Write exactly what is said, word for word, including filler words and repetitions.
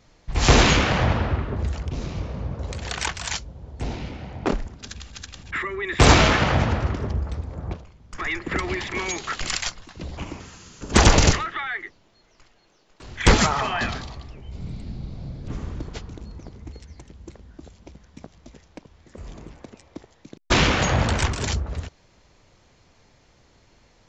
Throwing smoke. I am throwing smoke. Flashbang! Fire!